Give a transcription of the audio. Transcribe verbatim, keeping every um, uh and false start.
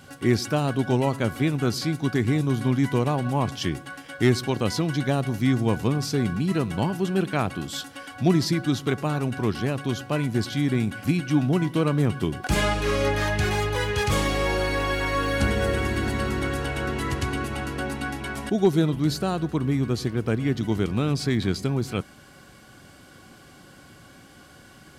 Estado coloca à venda cinco terrenos no litoral norte. Exportação de gado vivo avança e mira novos mercados. Municípios preparam projetos para investir em vídeo monitoramento. O governo do estado, por meio da Secretaria de Governança e Gestão Estratégica,